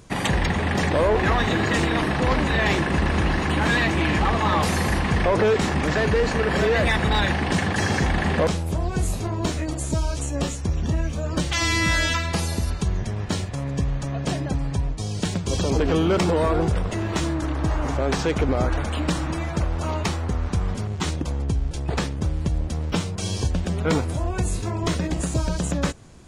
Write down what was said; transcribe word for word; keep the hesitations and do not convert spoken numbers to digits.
Oh. Ja, jullie zitten hier op voor iedereen. Ga er weg hier, allemaal. Oké, okay, we zijn bezig met de project. Ja, vanuit. Oh. Wat dan lekker luchtwarm. We gaan het zeker maken. Hunnen.